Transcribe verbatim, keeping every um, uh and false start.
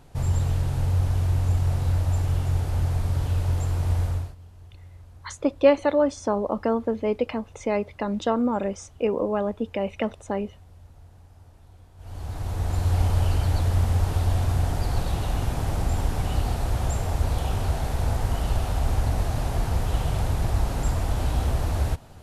Astudiaeth arloesol o Gelfyddyd y Celtiaid gan John Morris yw y weledigaeth Geltaidd.